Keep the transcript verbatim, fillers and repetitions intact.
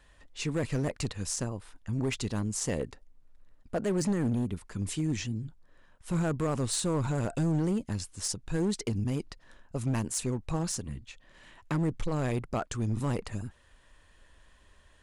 She recollected herself and wished it unsaid. But there was no need of confusion, for her brother saw her only as the supposed inmate of Mansfield Parsonage, and replied but to invite her.